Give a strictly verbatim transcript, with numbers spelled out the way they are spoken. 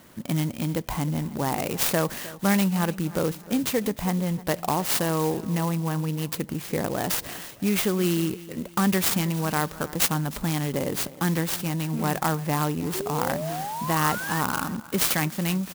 in an independent way. So learning how to be both interdependent, but also knowing when we need to be fearless. Usually understanding what our purpose on the planet is, understanding what our values are. That um, is strengthening